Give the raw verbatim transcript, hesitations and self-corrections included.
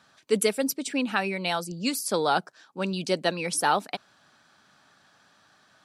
the difference between how your nails used to look when you did them yourself